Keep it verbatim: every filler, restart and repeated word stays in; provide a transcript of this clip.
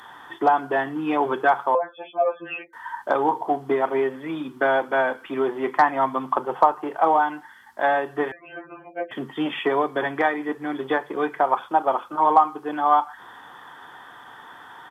ئیسلامدا نییە و بەداخەوە وەکو بێڕێزی بە پیرۆزیەکانیان بە مقدساتی ئەوان چونترین شێوە بەرەنگاری دەبنەوە لە جاتی ئەوەی کە ڕەخنە بە ڕەخنە وەڵام بدنەوە